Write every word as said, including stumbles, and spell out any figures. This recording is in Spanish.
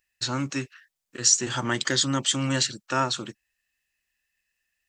Interesante. Este, Jamaica es una opción muy acertada, sobre